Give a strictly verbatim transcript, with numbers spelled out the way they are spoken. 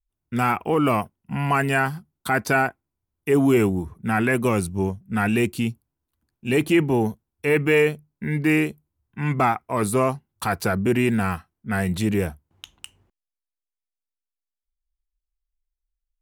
na ụlọ mmanya kacha ewu ewu na Lagos bụ na Lekki. Lekki bụ ebe ndị mba ọzọ kacha biri na Naịjirịa.